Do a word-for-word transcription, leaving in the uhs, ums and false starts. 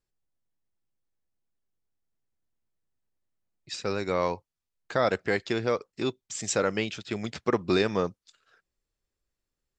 Isso é legal. Cara, pior que eu, real- eu, sinceramente, eu tenho muito problema